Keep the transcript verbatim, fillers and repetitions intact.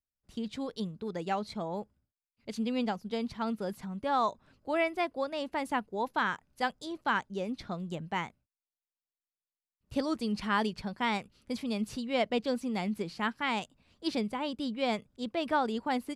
提出引渡的要求。而行政院长苏贞昌则强调，国人在国内犯下国法，将依法严惩严办。铁路警察李承翰在去年七月被郑姓男子杀害，一审嘉义地院以被告黎焕思